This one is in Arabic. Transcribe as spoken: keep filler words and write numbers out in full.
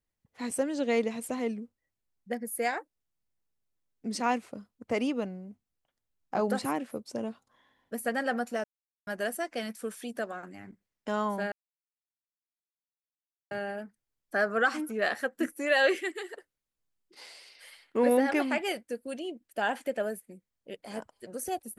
حاساه مش غالي، حاساه حلو. ده في الساعة؟ مش عارفه تقريبا، طب او مش تحفة. عارفه بصراحه. بس انا لما طلعت مدرسة كانت فور فري طبعا يعني. ف اه. فبراحتي بقى اخدت كتير قوي. بس اهم وممكن. حاجة تكوني بتعرفي تتوازني. هت... بصي